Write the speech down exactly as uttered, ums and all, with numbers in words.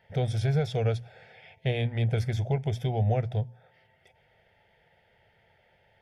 Entonces esas horas, en, mientras que su cuerpo estuvo muerto,